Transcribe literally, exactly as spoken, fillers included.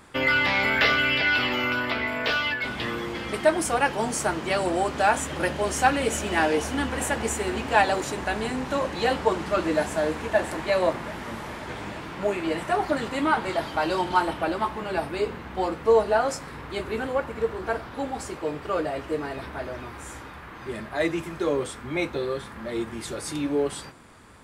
Estamos ahora con Santiago Botas, responsable de Sinaves, una empresa que se dedica al ahuyentamiento y al control de las aves. ¿Qué tal, Santiago? Muy bien, estamos con el tema de las palomas, las palomas que uno las ve por todos lados. Y en primer lugar te quiero preguntar cómo se controla el tema de las palomas. Bien, hay distintos métodos hay disuasivos